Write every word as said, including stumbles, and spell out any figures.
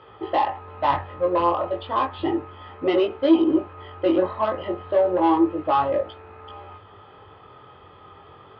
That, that's the law of attraction. Many things that your heart has so long desired.